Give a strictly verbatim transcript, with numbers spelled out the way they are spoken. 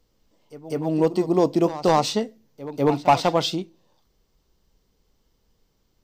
এবং লতিগুলো অতিরিক্ত আসে এবং পাশাপাশি